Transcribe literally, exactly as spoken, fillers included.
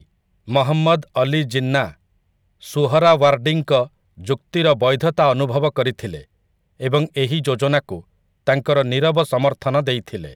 ମହମ୍ମଦ୍ ଅଲି ଜିନ୍ନା ସୁହରାୱାର୍ଡ଼ୀଙ୍କ ଯୁକ୍ତିର ବୈଧତା ଅନୁଭବ କରିଥିଲେ ଏବଂ ଏହି ଯୋଜନାକୁ ତାଙ୍କର ନୀରବ ସମର୍ଥନ ଦେଇଥିଲେ ।